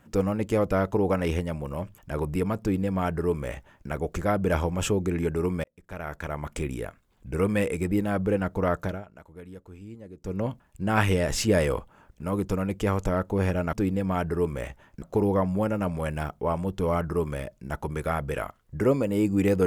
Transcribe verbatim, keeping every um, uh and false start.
Tono nĩ kĩahotaga kũrũga na ihenya mũno na gũthiĩ matũ-inĩ ma ndũrũme na gũkĩgambĩra ho macũngĩrĩrio ndũrũme ĩkarakara makĩria. Ndũrũme ĩgĩthiĩ na mbere na kũrakara na kũgeria kũhihinya gĩtono na hĩa ciayo, no gĩtono nĩ kĩahotaga kwehera na matũ-inĩ ma ndũrũme na kũrũga mwena na mwena wa mũtwe wa ndũrũme na kũmĩgambĩra. Ndũrũme nĩ ĩiguire